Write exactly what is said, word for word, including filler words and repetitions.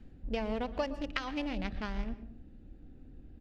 เดี๋ยวรบกวนเช็คเอาท์ให้หน่อยนะคะ